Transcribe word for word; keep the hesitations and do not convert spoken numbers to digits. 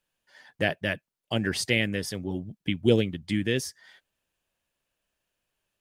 that that understand this and will be willing to do this.